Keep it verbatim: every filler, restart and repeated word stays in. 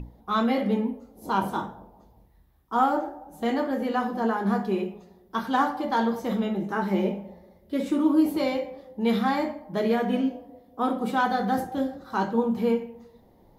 आमिर बिन सासा और ज़ैनब रज़ियल्लाहु तआला अन्हा के अखलाक के ताल्लुक़ से हमें मिलता है कि शुरू हुई से नहायत दरिया दिल और कुशादा दस्त खातून थे।